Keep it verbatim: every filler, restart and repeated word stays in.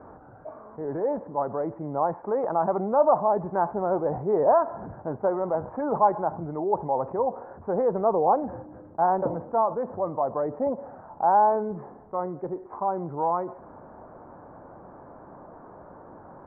Here it is, vibrating nicely, and I have another hydrogen atom over here, and so remember I have two hydrogen atoms in a water molecule, so here's another one, and I'm going to start this one vibrating, and try and get it timed right.